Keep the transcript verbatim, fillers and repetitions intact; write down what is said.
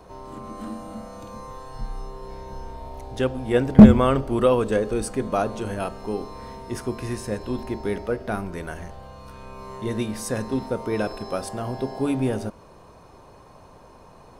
जब यंत्र निर्माण पूरा हो जाए तो इसके बाद जो है आपको इसको किसी सहतूत के पेड़ पर टांग देना है। यदि सहतूत का पेड़ आपके पास ना हो तो कोई भी ऐसा